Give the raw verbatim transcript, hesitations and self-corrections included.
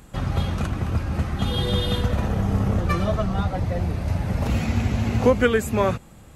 Kupili smo